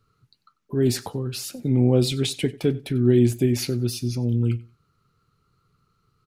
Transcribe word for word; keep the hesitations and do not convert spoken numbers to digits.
Racecourse and was restricted to race day services only.